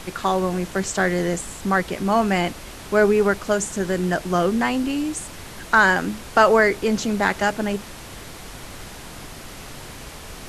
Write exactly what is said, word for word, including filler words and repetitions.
I recall when we first started this market moment where we were close to the low nineties, um, but we're inching back up, and I